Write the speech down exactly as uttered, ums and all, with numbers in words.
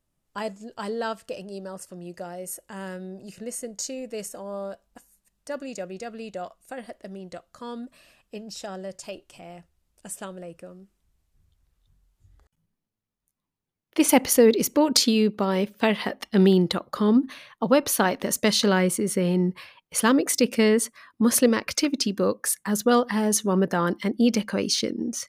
I I love getting emails from you guys. Um, you can listen to this on w w w dot farhat amin dot com. Inshallah, take care. Assalamu alaikum. This episode is brought to you by farhat amin dot com, a website that specialises in Islamic stickers, Muslim activity books, as well as Ramadan and Eid decorations.